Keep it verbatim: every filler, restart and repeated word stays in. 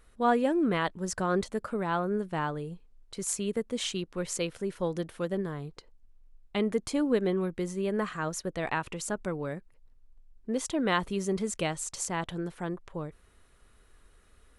While young Matt was gone to the corral in the valley to see that the sheep were safely folded for the night, and the two women were busy in the house with their after-supper work, Mister Matthews and his guest sat on the front porch.